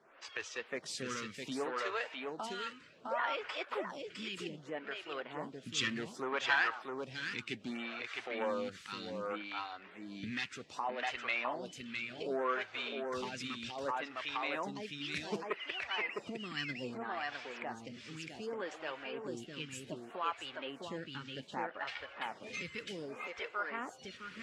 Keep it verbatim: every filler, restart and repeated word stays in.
specific sort of feel sort to of it? Feel to uh, it? Uh, yeah, it's, it's, it's maybe a gender fluid hat. Gender fluid hat. Fluid hat. It could be it could for, be for the, um, the metropolitan, metropolitan male, male or the or cosmopolitan, the cosmopolitan female. female. I feel like homoanalytic is disgusting. We feel as though maybe it's the floppy nature of the fabric. If it were a stiffer hat,